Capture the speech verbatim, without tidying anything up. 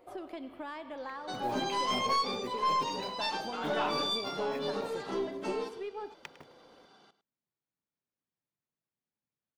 Who can cry the loudest? These people